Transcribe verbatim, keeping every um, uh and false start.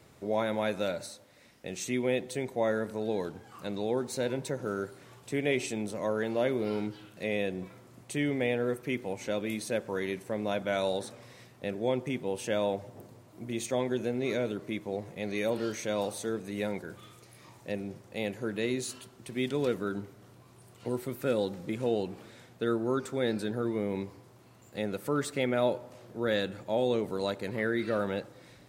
Why am I thus? And she went to inquire of the Lord. And the Lord said unto her, Two nations are in thy womb, and two manner of people shall be separated from thy bowels, and one people shall be stronger than the other people, and the elder shall serve the younger. And and her days to be delivered were fulfilled. Behold, there were twins in her womb, and the first came out red all over like an hairy garment,